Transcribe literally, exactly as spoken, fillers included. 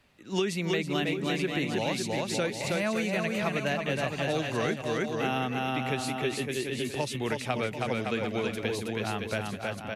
Losing Meg Lanning is a big loss. loss. So, so how are you going to cover that as a whole group? group um, because because it's, it's impossible to cover probably the world's best um, batsman.